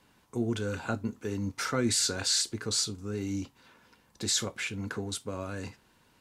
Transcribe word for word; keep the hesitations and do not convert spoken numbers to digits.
order hadn't been processed because of the disruption caused by